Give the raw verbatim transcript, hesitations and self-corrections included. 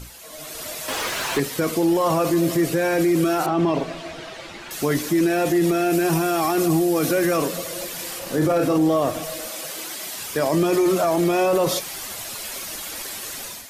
اتقوا الله بامتثال ما أمر واجتناب ما نهى عنه وزجر. عباد الله، اعملوا الأعمال